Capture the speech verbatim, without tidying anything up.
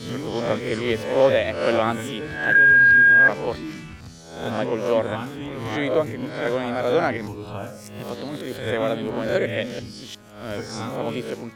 che lì esplode è quello, anzi Michael Jordan. È uscito anche il paragone di Maradona, che mi ha fatto molto divertire guardando il documentario, che famosissimo